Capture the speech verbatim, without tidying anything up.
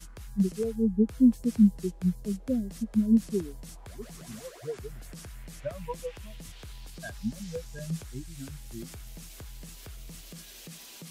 and the global distance fitness systems of Dell Technologies. Download our product at one eight nine eight nine three.